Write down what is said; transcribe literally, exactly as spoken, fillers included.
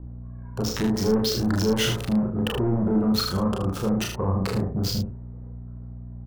Das gilt selbst in Gesellschaften mit hohem Bildungsgrad und Fremdsprachenkenntnissen.